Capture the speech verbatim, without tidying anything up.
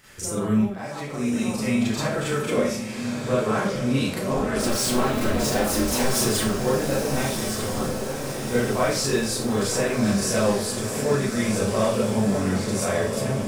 The room magically maintains your temperature of choice, but our unique owners of Swan thermostats in Texas reported that the match was gone. Their devices were setting themselves to four degrees above the homeowner's desired temperature.